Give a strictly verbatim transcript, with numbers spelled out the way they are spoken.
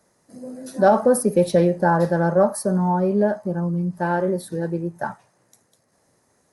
Dopo si fece aiutare dalla Roxxon Oil per aumentare le sue abilità.